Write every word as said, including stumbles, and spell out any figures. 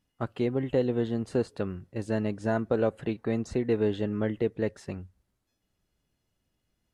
A cable television system is an example of frequency division multiplexing.